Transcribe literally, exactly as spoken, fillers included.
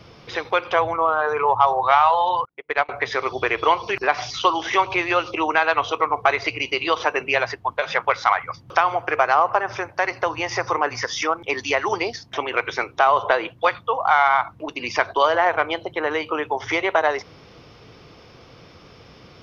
Se encuentra uno de los abogados, esperamos que se recupere pronto, y la solución que dio el tribunal a nosotros nos parece criteriosa, atendida a las circunstancias de fuerza mayor. Estábamos preparados para enfrentar esta audiencia de formalización el día lunes. Mi representado está dispuesto a utilizar todas las herramientas que la ley le confiere para